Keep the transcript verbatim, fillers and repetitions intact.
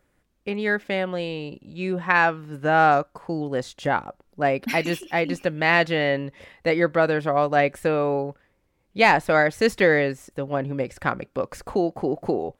in your family, you have the coolest job. Like, I just, I just imagine that your brothers are all like, so yeah, so our sister is the one who makes comic books. Cool, cool, cool.